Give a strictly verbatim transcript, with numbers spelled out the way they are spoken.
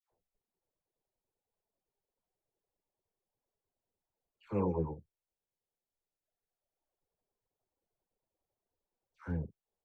なるほど。はい。